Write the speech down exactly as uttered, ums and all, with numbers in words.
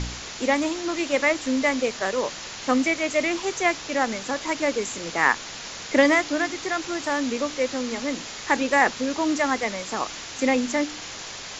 이란의 핵무기 개발 중단 대가로 경제 제재를 해제하기로 하면서 타결됐습니다. 그러나 도널드 트럼프 전 미국 대통령은 합의가 불공정하다면서 지난 이천